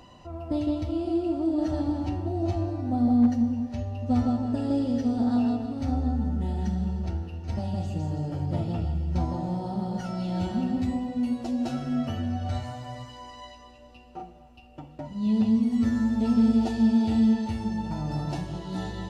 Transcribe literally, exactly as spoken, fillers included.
Tình yêu muôn màu, vòng tay ấm hôm nào, bây giờ đành bỏ nhau. Nhưng đêm ngồi